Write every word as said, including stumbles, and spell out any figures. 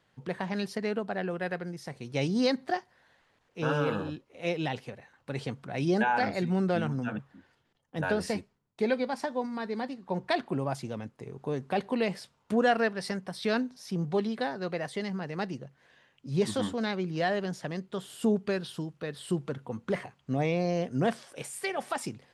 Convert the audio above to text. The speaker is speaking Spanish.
complejas en el cerebro para lograr aprendizaje. Y ahí entra el, ah. el álgebra, por ejemplo. Ahí entra claro, el sí, mundo de los números. Entonces, Dale, sí. ¿qué es lo que pasa con matemáticas? Con cálculo, básicamente. El cálculo es pura representación simbólica de operaciones matemáticas. Y eso uh-huh. es una habilidad de pensamiento súper, súper, súper compleja. No es, no es, es cero fácil.